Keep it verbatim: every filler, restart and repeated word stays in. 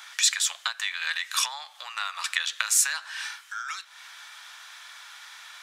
Puisqu'elles sont intégrées à l'écran, on a un marquage Acer. Le